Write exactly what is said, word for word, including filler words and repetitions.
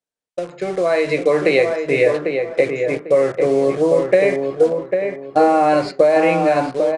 Substitute y is equal to x here. X equal to root x. Uh, squaring and